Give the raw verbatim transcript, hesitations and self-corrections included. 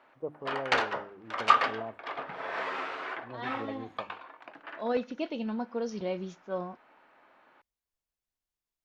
Fuera de Interestelar. No sé si la he Ah, visto. hoy fíjate que no me acuerdo si la he visto.